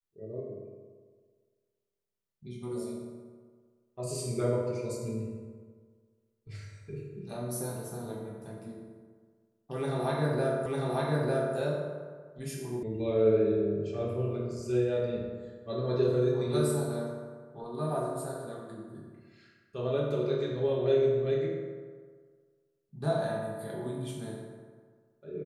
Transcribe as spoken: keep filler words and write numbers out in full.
يا راجل، مش برازيل. حاسس ان اللعبة بتخلص مني. يا عم سهلة سهلة بجد هتجيب. أقول لك على حاجة اللاعب أقول لك على حاجة اللاعب ده مش أوروبي. والله مش عارف اقول لك ازاي يعني. المعلومة دي افادتني والله جدا. سهلة أوي. والله العظيم سهلة أوي جدا. طب هل انت متأكد ان هو مهاجم مهاجم؟ لا يعني ك- وينج شمال. ايوه